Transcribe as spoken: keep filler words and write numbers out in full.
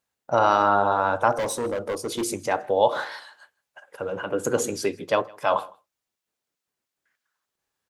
呃，大多数人都是去新加坡，可能他的这个薪水比较高。